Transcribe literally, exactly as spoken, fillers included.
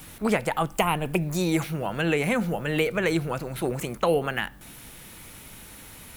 กูอยากจะเอาจานไปยีหัวมันเลยให้หัวมันเละไปเลยหัวสูงๆสิงโตมันอะ